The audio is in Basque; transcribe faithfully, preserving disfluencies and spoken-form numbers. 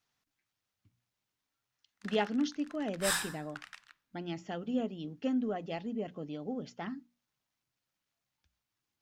Diagnostikoa ederki dago, baina zauriari ukendua jarri beharko diogu, ezta?